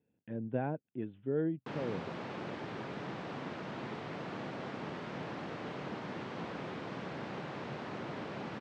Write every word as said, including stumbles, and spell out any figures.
And that is very terrible.